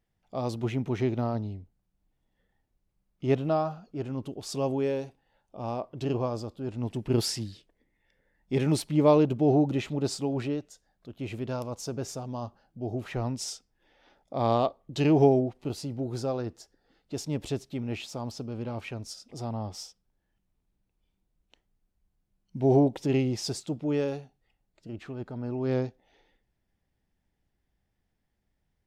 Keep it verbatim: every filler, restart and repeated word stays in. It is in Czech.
a s Božím požehnáním. Jedna jednotu oslavuje a druhá za tu jednotu prosí. Jeden zpívá lid Bohu, když mu jde sloužit, totiž vydávat sebe sama Bohu v šanc. A druhou prosí Bůh za lid, těsně předtím, než sám sebe vydá v šanc za nás. Bohu, který sestupuje, který člověka miluje,